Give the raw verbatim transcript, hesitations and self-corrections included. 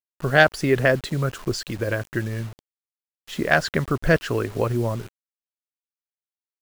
Perhaps he had had too much whiskey that afternoon. She asked him perpetually what he wanted.